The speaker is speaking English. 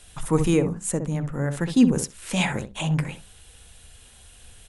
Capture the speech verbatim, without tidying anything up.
"Off with you," said the emperor, for he was very angry.